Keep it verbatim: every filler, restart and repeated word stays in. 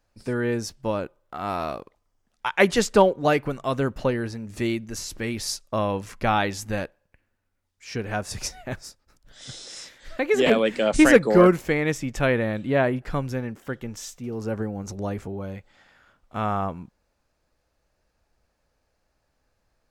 There is, but uh, I just don't like when other players invade the space of guys that should have success. I guess yeah, like uh, he's Frank a Gore. Good fantasy tight end. Yeah, he comes in and freaking steals everyone's life away. Um,